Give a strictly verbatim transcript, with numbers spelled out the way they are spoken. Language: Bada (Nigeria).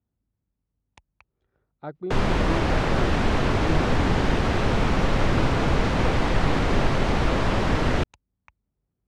Akping